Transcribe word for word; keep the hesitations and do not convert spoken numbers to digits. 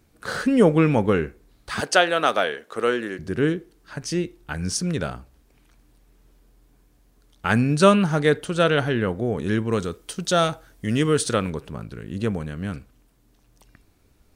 큰 욕을 먹을, 다 잘려나갈 그럴 일들을 하지 않습니다. 안전하게 투자를 하려고 일부러 저 투자 유니버스라는 것도 만들어요. 이게 뭐냐면